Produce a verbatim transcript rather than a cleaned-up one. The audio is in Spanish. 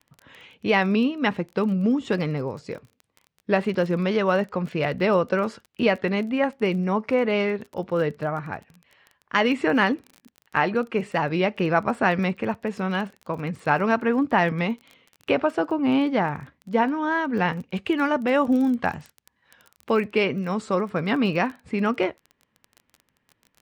Y a mí me afectó mucho en el negocio. La situación me llevó a desconfiar de otros y a tener días de no querer o poder trabajar. Adicional, algo que sabía que iba a pasarme es que las personas comenzaron a preguntarme, ¿qué pasó con ella? Ya no hablan, es que no las veo juntas. Porque no solo fue mi amiga, sino que